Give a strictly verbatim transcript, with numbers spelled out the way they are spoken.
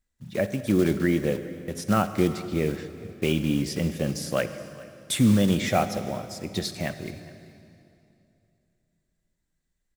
I think you would agree that it's not good to give babies, infants, like too many shots at once. It just can't be.